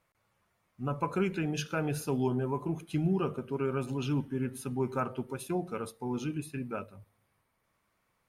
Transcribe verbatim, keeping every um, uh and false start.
На покрытой мешками соломе вокруг Тимура, который разложил перед собой карту поселка, расположились ребята.